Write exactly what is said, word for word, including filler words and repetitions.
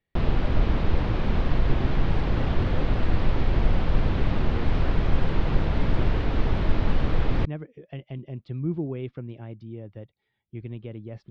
Never, and, and, and to move away from the idea that you're going to get a yes